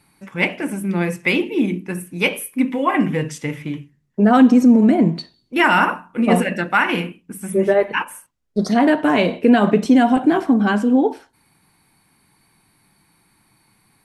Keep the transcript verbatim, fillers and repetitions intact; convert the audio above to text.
Projekt, das ist ein neues Baby, das jetzt geboren wird, Steffi. Genau in diesem Moment. Ja, und ihr Oh, seid dabei. Ist das ihr nicht seid krass? total dabei. Genau, Bettina Hottner vom Haselhof.